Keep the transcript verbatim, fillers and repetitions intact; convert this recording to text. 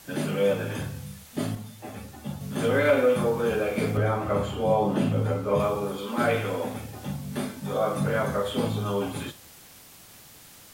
desarrolladele. Desarrolladele on vieläkin прям как солнышко, как головой взмахивал. Да, прям как солнце на улице.